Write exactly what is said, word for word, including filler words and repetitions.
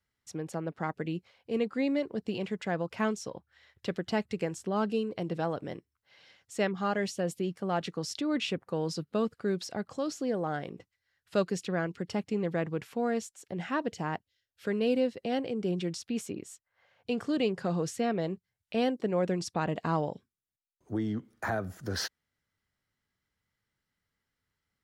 on the property in agreement with the Intertribal Council to protect against logging and development. Sam Hodder says the ecological stewardship goals of both groups are closely aligned, focused around protecting the redwood forests and habitat for native and endangered species, including coho salmon and the northern spotted owl. We have the